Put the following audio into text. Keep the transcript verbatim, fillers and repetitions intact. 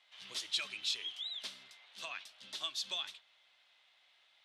was a jogging shoe. Hi, I'm Spike.